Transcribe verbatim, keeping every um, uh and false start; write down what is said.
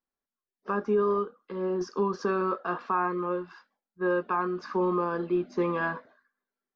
Baddiel is also a fan of the band's former lead singer,